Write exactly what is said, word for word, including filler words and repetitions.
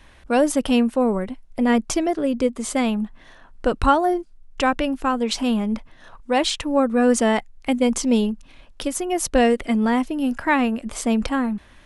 Rosa came forward, and I timidly did the same, but Paula, dropping Father's hand, rushed toward Rosa and then to me, kissing us both and laughing and crying at the same time.